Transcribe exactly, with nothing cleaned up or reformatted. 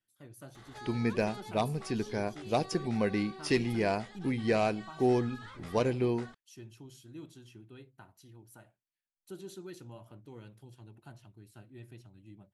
తుమ్మెద, రామచిలుక, రాచగుమ్మడి, చెలియ, ఉయ్యాల్, కోల్, వరలు.